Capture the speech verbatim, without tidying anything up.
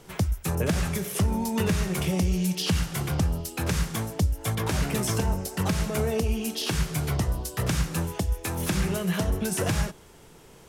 Like a fool in a cage, I can't stop all my rage, feeling helpless at